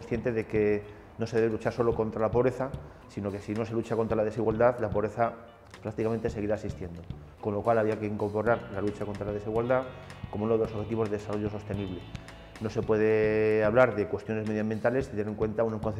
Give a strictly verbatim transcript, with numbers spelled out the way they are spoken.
Consciente de que no se debe luchar solo contra la pobreza, sino que si no se lucha contra la desigualdad, la pobreza prácticamente seguirá existiendo. Con lo cual había que incorporar la lucha contra la desigualdad como uno de los objetivos de desarrollo sostenible. No se puede hablar de cuestiones medioambientales sin tener en cuenta un concepto